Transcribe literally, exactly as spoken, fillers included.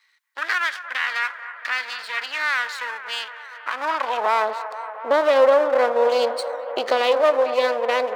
Una vesprada, que digeria el seu vi en un ribàs, va veure uns remolins i que l'aigua bullia en grans